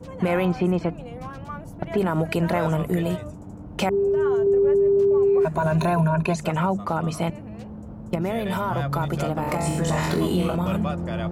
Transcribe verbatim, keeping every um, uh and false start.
Maryn siniset tinamukin reunan yli. Palan reunaan kesken haukkaamisen ja Maryn haarukkaa pitelevä käsi pysähtyi ilmaan.